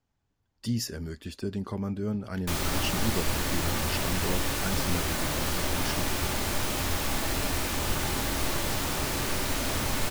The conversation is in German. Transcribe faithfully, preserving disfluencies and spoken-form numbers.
Dies ermöglichte den Kommandeuren einen raschen Überblick über den Standort einzelner Regionen zu verschaffen.